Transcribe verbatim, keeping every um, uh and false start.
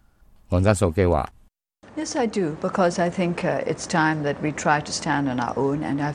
昂山素基話。Yes, I do, because I think uh, it's time that we try to stand on our own, and I